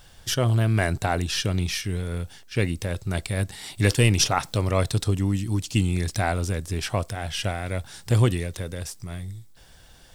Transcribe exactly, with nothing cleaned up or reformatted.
hanem mentálisan is segített neked, illetve én is láttam rajtad, hogy úgy, úgy kinyíltál az edzés hatására. Te hogy élted ezt meg?